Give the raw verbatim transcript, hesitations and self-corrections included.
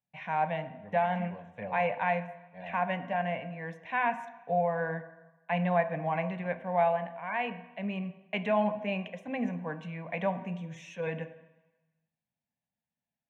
haven't done, I, I yeah. haven't done it in years past, or I know I've been wanting to do it for a while. And I, I mean, I don't think, if something is important to you, I don't think you should